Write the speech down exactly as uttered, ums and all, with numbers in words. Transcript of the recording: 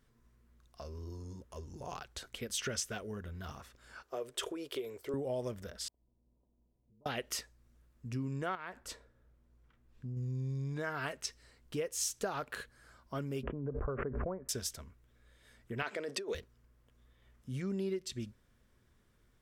a, a lot, can't stress that word enough, of tweaking through all of this. But do not, not get stuck on making the perfect point system. You're not going to do it. You need it to be